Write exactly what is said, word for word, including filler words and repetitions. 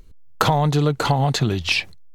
Condylar cartilage.